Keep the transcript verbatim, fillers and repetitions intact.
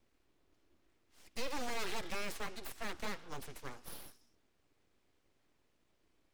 Even when I have days where I get fucked up once or twice.